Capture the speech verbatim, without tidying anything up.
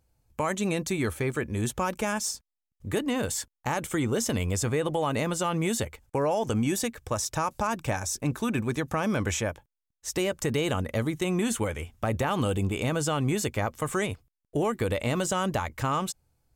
Barging into your favorite news podcasts? Good news. Ad-free listening is available on Amazon Music for all the music plus top podcasts included with your Prime membership. Stay up to date on everything newsworthy by downloading the Amazon Music app for free or go to amazon dot com